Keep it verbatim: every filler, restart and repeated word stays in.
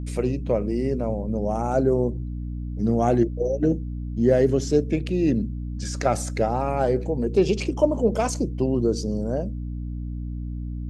frito ali no, no alho, no alho e óleo, e aí você tem que descascar e comer. Tem gente que come com casca e tudo, assim, né?